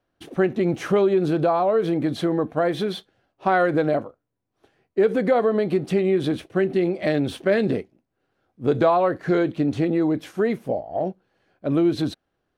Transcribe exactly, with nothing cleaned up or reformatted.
printing trillions of dollars and consumer prices higher than ever. If the government continues its printing and spending, the dollar could continue its free fall and lose its